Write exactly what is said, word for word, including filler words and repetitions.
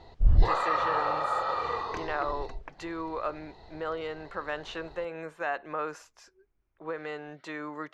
decisions, you know, do a million prevention things that most women do routinely.